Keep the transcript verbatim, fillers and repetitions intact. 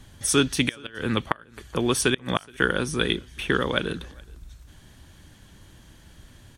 stood together in the park, eliciting laughter as they pirouetted.